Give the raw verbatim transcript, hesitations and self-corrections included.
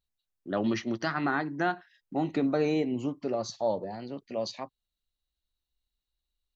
لو مش متاح معاك ده، ممكن بقى ايه، نزولة الاصحاب. يعني نزولة الاصحاب